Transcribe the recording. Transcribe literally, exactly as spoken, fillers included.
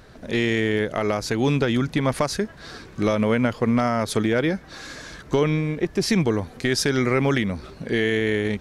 eh, a la segunda y última fase, la novena jornada solidaria, con este símbolo que es el remolino. Eh,